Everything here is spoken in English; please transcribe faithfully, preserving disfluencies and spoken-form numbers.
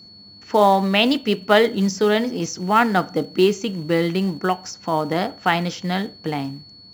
For many people, insurance is one of the basic building blocks for the financial plan.